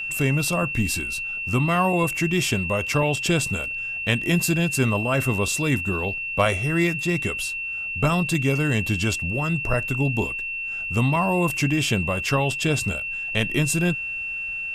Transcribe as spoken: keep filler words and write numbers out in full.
Famous art pieces, The Marrow of Tradition by Charles Chesnutt, and Incidents in the Life of a Slave Girl by Harriet Jacobs, bound together into just one practical book. The Marrow of Tradition by Charles Chesnutt and Incident